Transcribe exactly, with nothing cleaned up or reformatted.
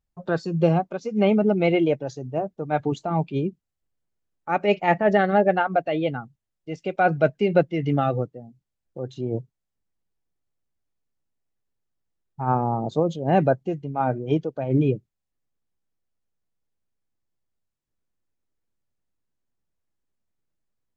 प्रसिद्ध है, प्रसिद्ध नहीं मतलब मेरे लिए प्रसिद्ध है, तो मैं पूछता हूँ कि आप एक ऐसा जानवर का नाम बताइए ना जिसके पास बत्तीस बत्तीस दिमाग होते हैं। सोचिए। हाँ सोच रहे हैं, बत्तीस दिमाग, यही तो पहेली है।